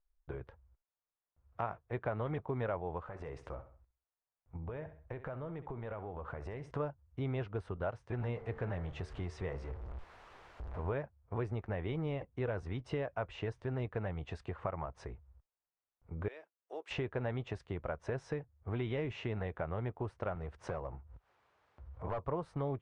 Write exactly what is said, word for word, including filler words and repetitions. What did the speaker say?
А. Экономику мирового хозяйства. Б. Экономику мирового хозяйства и межгосударственные экономические связи. В. Возникновение и развитие общественно-экономических формаций. Г. Общеэкономические процессы, влияющие на экономику страны в целом. Вопрос научного